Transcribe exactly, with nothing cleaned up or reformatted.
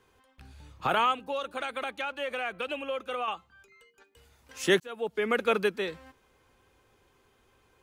हराम को और खड़ा खड़ा क्या देख रहा है, गदम लोड करवा। शेख साहब वो पेमेंट कर देते।